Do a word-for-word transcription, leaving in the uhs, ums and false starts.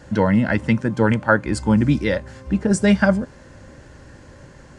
Dorney. I think that Dorney Park is going to be it because they have